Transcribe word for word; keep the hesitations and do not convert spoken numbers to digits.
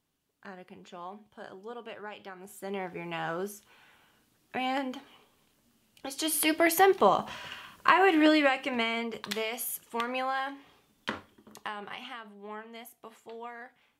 out of control. Put a little bit right down the center of your nose. And it's just super simple. I would really recommend this formula. Um, I have worn this before